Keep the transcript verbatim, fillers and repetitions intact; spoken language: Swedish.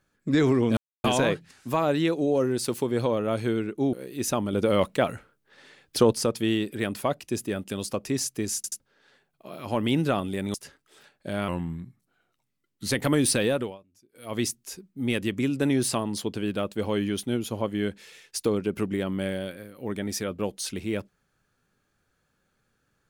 Det gjorde hon. Ja, varje år så får vi höra hur o- i samhället ökar. Trots att vi rent faktiskt egentligen och statistiskt har mindre anledning. Um, sen kan man ju säga då att ja visst, mediebilden är ju sann så tillvida att vi har ju just nu så har vi ju större problem med organiserad brottslighet.